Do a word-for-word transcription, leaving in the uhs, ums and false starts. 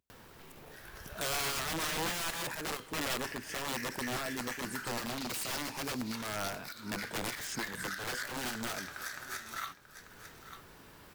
آه انا والله اي حاجه باكلها، باكل شوي باكل مقلي باكل زيت وليمون، بس اهم حاجه ما ما باكلهاش ما بفضلهاش قوي المقلي.